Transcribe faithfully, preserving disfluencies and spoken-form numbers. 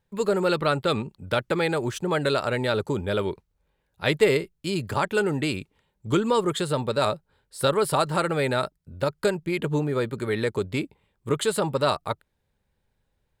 తూర్పు కనుమల ప్రాంతం దట్టమైన ఉష్ణమండల అరణ్యాలకు నెలవు, అయితే ఈ ఘాట్ల నుండి గుల్మ వృక్షసంపద సర్వసాధారణమైన దక్కన్ పీఠభూమి వైపుకి వెళ్ళేకొద్దీ వృక్షసంపద అక్కడ.